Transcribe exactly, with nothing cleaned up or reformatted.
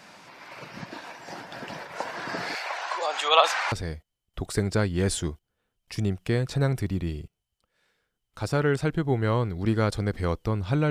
독생자 예수, 주님께 찬양 드리리. 가사를 살펴보면 우리가 전에 배웠던 할랄